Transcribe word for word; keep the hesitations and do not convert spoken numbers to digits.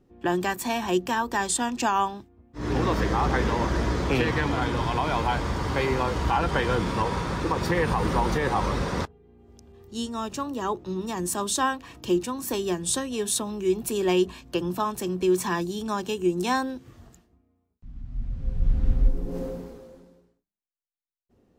兩架車喺交界相撞。好多乘客睇到啊，車鏡睇到，我樓又睇，避佢，但係都避佢唔到，咁啊車頭撞車頭啊！意外中有五人受傷，其中四人需要送院治理，警方正調查意外嘅原因。